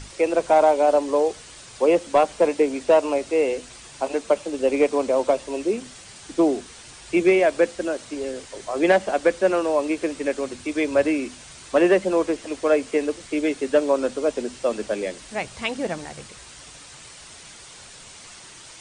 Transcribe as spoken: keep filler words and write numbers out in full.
కేంద్ర కారాగారంలో వైఎస్ భాస్కర్ రెడ్డి విచారణ అయితే హండ్రెడ్ పర్సెంట్ జరిగేటువంటి అవకాశం ఉంది. ఇటు సిబిఐ అభ్యర్థన అవినాష్ అభ్యర్థనను అంగీకరించినటువంటి సిబిఐ మరి మలి దశ నోటీసులు కూడా ఇచ్చేందుకు సిబిఐ సిద్ధంగా ఉన్నట్టుగా తెలుస్తోంది. Kalyani. Right, thank you Ramanareddy.